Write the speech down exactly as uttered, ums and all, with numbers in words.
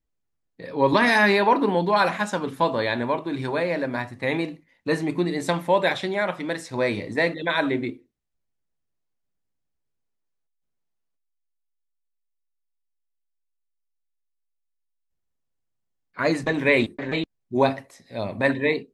والله هي برضو الموضوع على حسب الفضا، يعني برضو الهوايه لما هتتعمل لازم يكون الانسان فاضي عشان يعرف يمارس هوايه، زي الجماعه اللي بي... عايز بال رايق، وقت اه بال رايق.